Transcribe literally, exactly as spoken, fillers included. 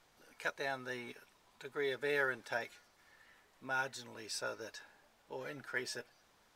cut down the degree of air intake marginally so that, or increase it